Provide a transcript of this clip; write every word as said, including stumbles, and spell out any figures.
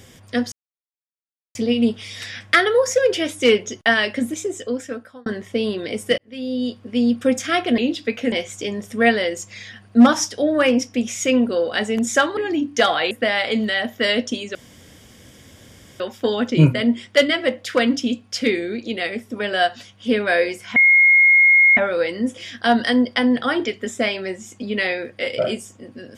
Absolutely. And I'm also interested, because uh, this is also a common theme, is that the the protagonist, because in thrillers, must always be single, as in someone really dies, they're in their thirties or forties, mm. then they're never twenty-two, you know, thriller heroes, heroines, um, and and I did the same as, you know, is